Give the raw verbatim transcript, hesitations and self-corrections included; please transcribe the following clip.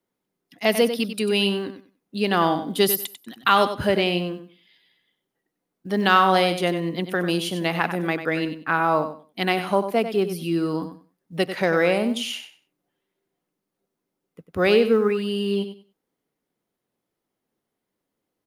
as I keep doing, you know, just outputting the knowledge and information that I have in my brain out. And I hope that gives you the courage, the bravery,